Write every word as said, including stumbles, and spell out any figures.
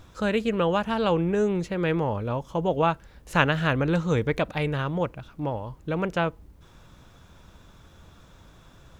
เคยได้ยินมาว่าถ้าเรานึ่งใช่ไหมหมอแล้วเขาบอกว่าสารอาหารมันระเหยไปกับไอ้น้ำหมดอะค่ะหมอแล้วมันจะ